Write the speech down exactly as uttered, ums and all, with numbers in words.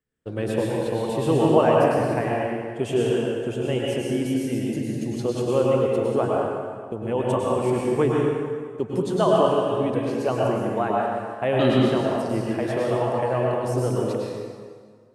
没错没错，其实我后来自己开，就是就是那一次第一次自己自己租车，除了那个左转就没有转过去，不会就不知道说红绿灯是这样子以外，还有就是像我自己开车，然后开到公司的楼下。